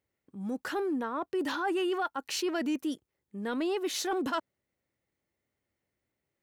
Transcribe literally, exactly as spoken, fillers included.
मुखं नापिधायैव अक्षिवदिति न मे विश्रम्भ।